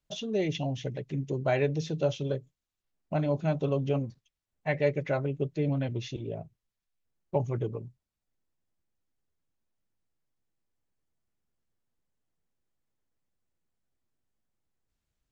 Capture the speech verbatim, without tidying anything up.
আসলে এই সমস্যাটা, কিন্তু বাইরের দেশে তো আসলে মানে ওখানে তো লোকজন একা একা ট্রাভেল করতেই মানে বেশি কমফোর্টেবল।